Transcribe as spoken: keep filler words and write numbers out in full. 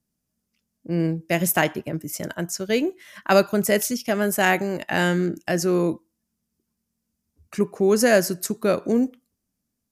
mh, Peristaltik ein bisschen anzuregen. Aber grundsätzlich kann man sagen, ähm, also Glucose, also Zucker und